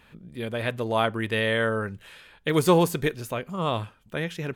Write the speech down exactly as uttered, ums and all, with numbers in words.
you know, they had the library there, and it was always a bit just like, oh, they actually had a